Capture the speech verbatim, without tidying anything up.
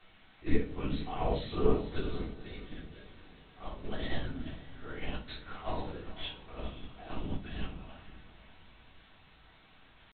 It was also designated a land-grant college of Alabama.